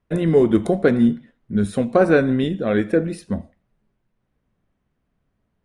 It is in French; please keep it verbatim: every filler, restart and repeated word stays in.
Les animaux de compagnie ne sont pas admis dans l'établissement.